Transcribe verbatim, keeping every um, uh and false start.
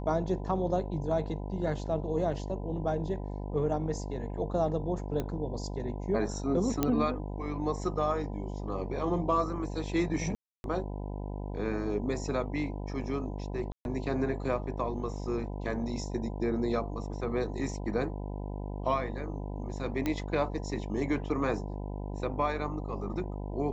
bence tam olarak idrak ettiği yaşlarda o yaşlar onu bence öğrenmesi gerekiyor. O kadar da boş bırakılmaması gerekiyor. Yani sınır, Öbür sınırlar türlü... koyulması daha iyi diyorsun abi. Ama bazen mesela şeyi düşünüyorum ben. Ee, mesela bir çocuğun işte kendi kendine kıyafet alması, kendi istediklerini yapması. Mesela ben eskiden ailem mesela beni hiç kıyafet seçmeye götürmezdi. Mesela bayramlık alırdık. O